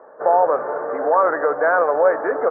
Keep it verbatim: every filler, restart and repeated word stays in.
Ball, and he wanted to go down and away, did go